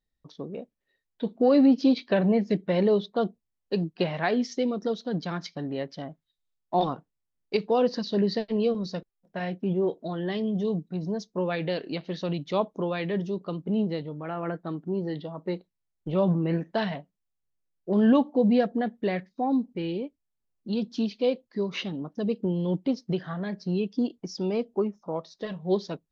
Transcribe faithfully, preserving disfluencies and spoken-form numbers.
हो गया। तो कोई भी चीज करने से पहले उसका एक गहराई से मतलब उसका जांच कर लिया जाए। और एक और इसका सॉल्यूशन ये हो सकता है कि जो ऑनलाइन जो बिजनेस प्रोवाइडर या फिर सॉरी जॉब प्रोवाइडर जो कंपनीज है, जो बड़ा बड़ा कंपनीज है जहाँ पे जॉब मिलता है, उन लोग को भी अपना प्लेटफॉर्म पे ये चीज का एक क्वेश्चन मतलब एक नोटिस दिखाना चाहिए कि इसमें कोई फ्रॉडस्टर हो सकता